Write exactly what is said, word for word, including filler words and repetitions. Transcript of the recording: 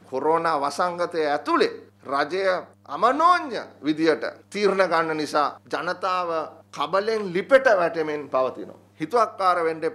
Corona වසංගතය ඇතුලේ රජය අමනෝන්‍ය විදියට තීරණ ගන්න නිසා ජනතාව කබලෙන් ලිපෙට වැටෙමින් පවතිනවා. හිතුවක්කාර වෙන්න